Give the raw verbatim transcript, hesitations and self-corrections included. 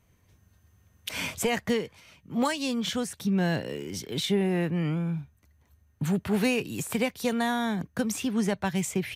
C'est-à-dire que moi, il y a une chose qui me... Je, vous pouvez... C'est-à-dire qu'il y en a un, comme si vous apparaissez